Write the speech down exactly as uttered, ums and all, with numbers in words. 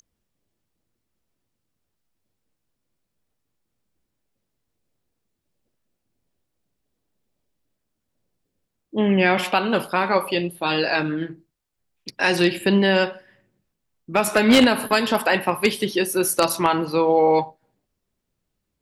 Mm, Ja, spannende Frage auf jeden Fall. Ähm, also ich finde, was bei mir in der Freundschaft einfach wichtig ist, ist, dass man so